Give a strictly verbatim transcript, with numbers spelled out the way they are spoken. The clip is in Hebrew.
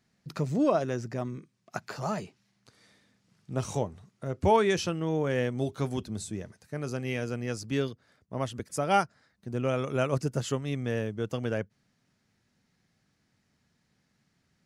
קבוע, אלא זה גם אקראי. נכון. פה יש לנו uh, מורכבות מסוימת. כן? אז אני, אז אני אסביר ממש בקצרה, כדי לא להעלות את השומעים uh, ביותר מדי.